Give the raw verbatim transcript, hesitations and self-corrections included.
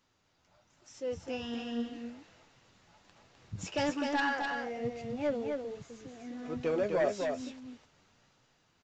Você tem... Você quer levantar uh, dinheiro? Eu tenho um negócio.